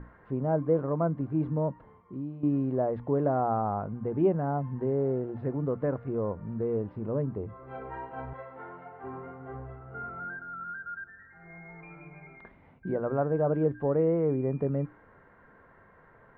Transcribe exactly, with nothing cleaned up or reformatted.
final del romanticismo y la escuela de Viena del segundo tercio del siglo veinte. Y al hablar de Gabriel Fauré, evidentemente